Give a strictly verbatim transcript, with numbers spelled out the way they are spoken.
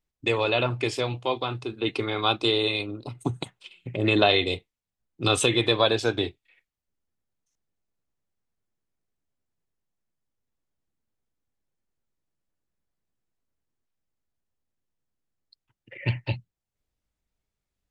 de volar aunque sea un poco antes de que me mate en, en el aire. No sé qué te parece a ti.